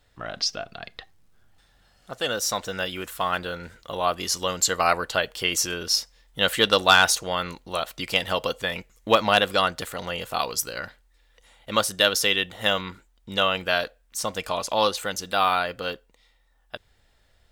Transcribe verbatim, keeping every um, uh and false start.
Rats that night. I think that's something that you would find in a lot of these lone survivor type cases. You know, if you're the last one left, you can't help but think, what might have gone differently if I was there? It must have devastated him knowing that something caused all his friends to die, but